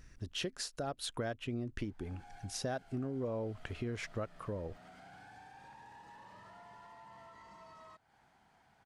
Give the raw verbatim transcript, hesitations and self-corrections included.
The chicks stopped scratching and peeping and sat in a row to hear Strut crow.